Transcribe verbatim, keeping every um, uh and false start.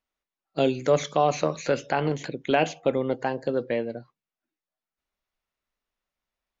Els dos cossos estan encerclats per una tanca de pedra.